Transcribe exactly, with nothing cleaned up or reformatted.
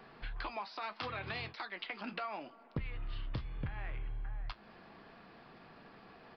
Come outside for that name talking, can't condone.